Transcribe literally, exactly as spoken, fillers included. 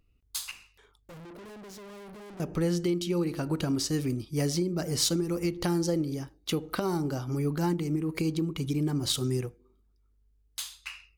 Omukulembeze wa Uganda Pulezidenti Yoweri Kaguta Museveni yazimba essomero e Tanzania kyokka nga mu Uganda emiruka egimu tegirina masomero.